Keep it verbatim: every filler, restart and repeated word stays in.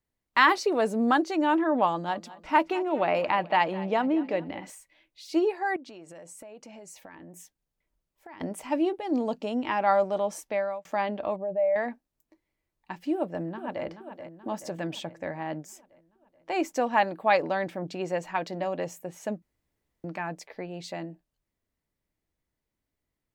As she was munching on her walnut, pecking away at that yummy goodness, she heard Jesus say to his friends, "Friends, have you been looking at our little sparrow friend over there?" A few of them nodded. Most of them shook their heads. They still hadn't quite learned from Jesus how to notice the simple in God's creation.